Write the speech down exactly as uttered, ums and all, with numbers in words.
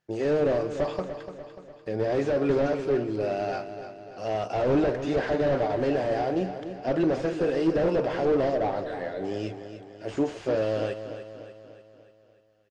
يقرا انصحك. يعني عايز قبل ما اقفل آه، اقول لك دي حاجه انا بعملها، يعني قبل ما اسافر اي دوله بحاول اقرا عنها، يعني اشوف آه،